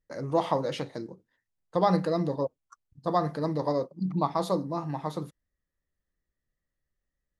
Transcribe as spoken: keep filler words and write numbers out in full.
الراحة والعيشة الحلوة. طبعا الكلام ده غلط. طبعا الكلام ده غلط، مهما حصل مهما حصل